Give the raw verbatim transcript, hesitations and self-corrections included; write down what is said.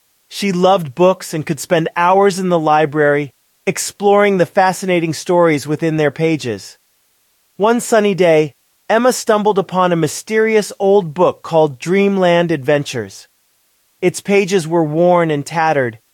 She loved books and could spend hours in the library, exploring the fascinating stories within their pages. One sunny day, Emma stumbled upon a mysterious old book called Dreamland Adventures. Its pages were worn and tattered,